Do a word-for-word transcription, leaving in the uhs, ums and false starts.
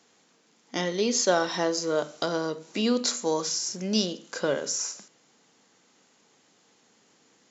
And Lisa has a, a beautiful sneakers.